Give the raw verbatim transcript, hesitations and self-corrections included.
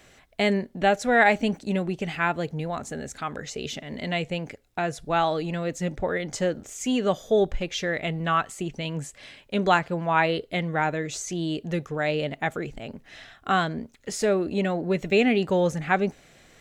And that's where I think, you know, we can have like nuance in this conversation. And I think as well, you know, it's important to see the whole picture and not see things in black and white and rather see the gray in everything. Um, so, you know, with vanity goals and having